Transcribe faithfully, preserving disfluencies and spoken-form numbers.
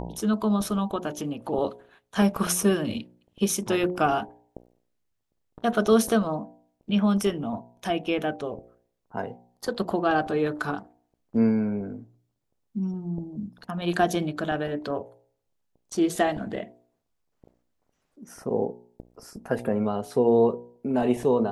うちの子もその子たちにこう、対抗するのに必死というか、やっぱどうしても日本人の体型だと、はい。ちょっと小柄というか、うーん。うん、アメリカ人に比べると小さいので、そう。す確かにまあそうなりそうな